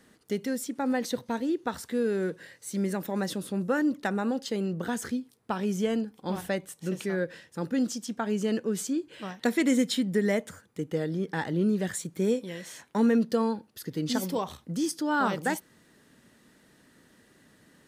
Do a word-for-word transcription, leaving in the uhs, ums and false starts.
Tu étais aussi pas mal sur Paris parce que, euh, si mes informations sont bonnes, ta maman tient une brasserie parisienne, en ouais, fait. Donc, c'est, euh, c'est un peu une titi parisienne aussi. Ouais. Tu as fait des études de lettres, tu étais à, li- à l'université. Yes. En même temps, parce que tu es une charte d'histoire. D'histoire, ouais, d'accord.